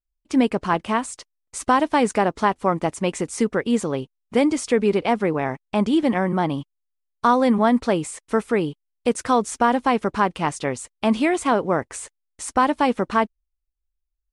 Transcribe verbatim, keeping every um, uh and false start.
To make a podcast? Spotify's got a platform that makes it super easily, then distribute it everywhere, and even earn money. All in one place, for free. It's called Spotify for Podcasters, and here's how it works. Spotify for Pod-